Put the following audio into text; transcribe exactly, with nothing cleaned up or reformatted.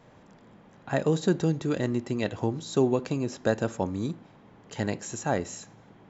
I also don't do anything at home so working is better for me can exercise